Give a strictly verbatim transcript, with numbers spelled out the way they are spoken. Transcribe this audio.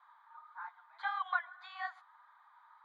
Chứ mình chia